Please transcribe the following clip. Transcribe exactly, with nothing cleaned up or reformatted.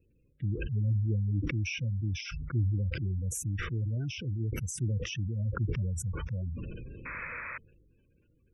legjelentősebb és közvetlen veszélyforrás, ezért a szövetség elkötelezett